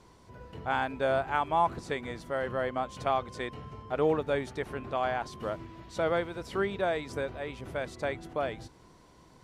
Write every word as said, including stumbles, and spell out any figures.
And uh, our marketing is very, very much targeted at all of those different diaspora. So over the three days that Asia Fest takes place,